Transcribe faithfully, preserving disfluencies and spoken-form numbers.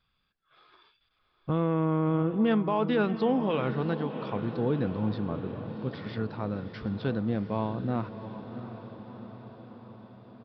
嗯，面包店综合来说，那就考虑多一点东西嘛，对吧？不只是它的纯粹的面包。那